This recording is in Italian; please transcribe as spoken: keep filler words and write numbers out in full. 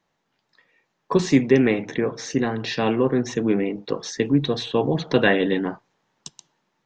Così Demetrio si lancia al loro inseguimento, seguito a sua volta da Elena.